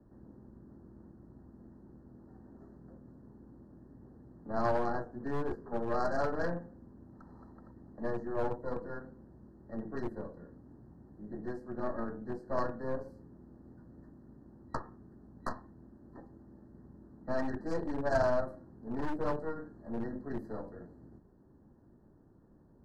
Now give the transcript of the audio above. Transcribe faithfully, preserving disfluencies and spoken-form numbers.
Now all I have to do is pull right out of there, and there's your old filter and pre-filter. You can disregard or discard this. Now in your kit you have the new filter and the new pre-filter.